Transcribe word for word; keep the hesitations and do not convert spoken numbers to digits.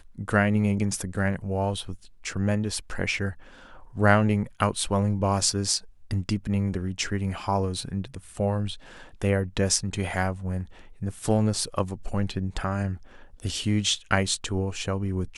grinding against the granite walls with tremendous pressure, rounding out swelling bosses, and deepening the retreating hollows into the forms they are destined to have when, in the fullness of appointed time, the huge ice tool shall be withdrawn.